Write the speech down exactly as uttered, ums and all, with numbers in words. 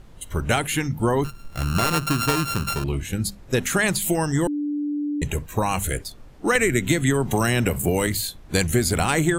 production, growth, and monetization solutions that transform your into profit. Ready to give your brand a voice? Then visit i hear